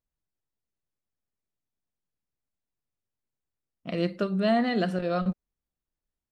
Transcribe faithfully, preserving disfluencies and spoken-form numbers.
Hai detto bene, la sapevo